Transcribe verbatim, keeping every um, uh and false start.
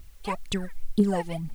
Chapter eleven.